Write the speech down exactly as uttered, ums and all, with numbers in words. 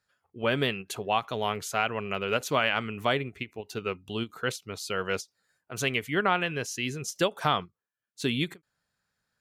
women to walk alongside one another. That's why I'm inviting people to the Blue Christmas service. I'm saying if you're not in this season, still come so you can